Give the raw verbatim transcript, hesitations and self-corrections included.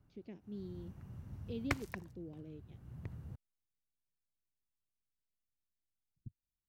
ทริกอะมีเอเลี่ยนอยู่พันตัวอะไรอย่างเงี้ย